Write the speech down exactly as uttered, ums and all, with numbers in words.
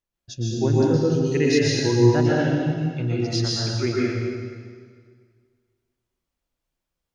Su encuentro ingresa voluntariamente en el de San Cipriano.